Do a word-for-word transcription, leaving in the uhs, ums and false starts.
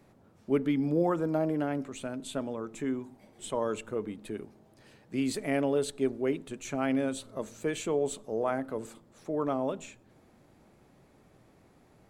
would be more than ninety-nine percent similar to SARS-C o V two. These analysts give weight to China's officials' lack of foreknowledge